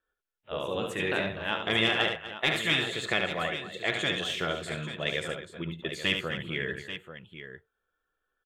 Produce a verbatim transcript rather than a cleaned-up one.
Oh, let's see that. I mean, I, extra is just kind of like extra just shrugs and like it's like when it's safer in here.